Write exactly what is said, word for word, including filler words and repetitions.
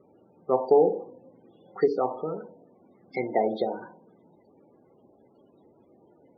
Rocco, Christopher, and Daija.